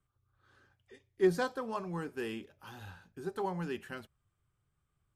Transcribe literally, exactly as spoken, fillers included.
Is that the one where they? Uh, is that the one where they trans?